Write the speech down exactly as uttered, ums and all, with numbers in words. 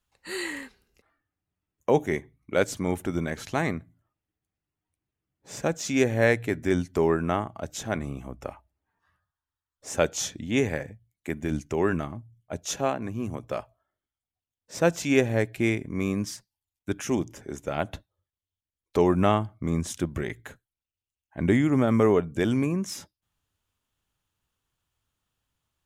Okay, let's move to the next line. सच ये है कि दिल तोड़ना अच्छा नहीं होता. सच ये है कि दिल तोड़ना अच्छा नहीं होता. सच ये है कि means the truth is that. Todna means to break. And do you remember what dil means?